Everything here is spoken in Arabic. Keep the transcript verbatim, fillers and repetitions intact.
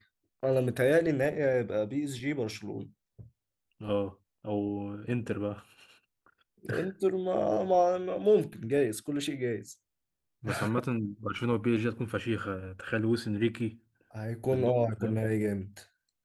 انا متهيألي النهائي هيبقى بي اس جي برشلونة. اه، او انتر بقى. انتر ما, ما ما- ممكن، جايز، كل شيء جايز. بس عامة برشلونة وبي اس جي هتكون فشيخة. تخيل لويس انريكي هيكون اه ضدهم، هيكون فاهم؟ نهائي جامد.